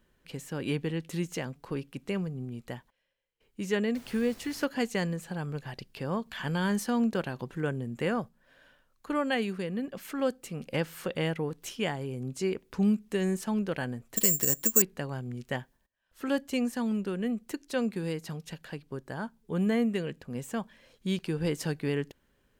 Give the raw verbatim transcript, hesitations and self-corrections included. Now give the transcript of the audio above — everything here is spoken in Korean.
해서 예배를 드리지 않고 있기 때문입니다. 이전에는 교회에 출석하지 않는 사람을 가리켜 가난한 성도라고 불렀는데요. 코로나 이후에는 플로팅, 에프 엘 오 티 아이 엔 지, 붕뜬 성도라는 트렌드가 뜨고 있다고 합니다. 플로팅 성도는 특정 교회에 정착하기보다 온라인 등을 통해서 이 교회, 저 교회를